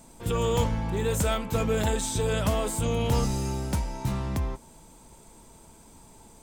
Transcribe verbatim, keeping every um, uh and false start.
تو میرسم تا بهش آسون.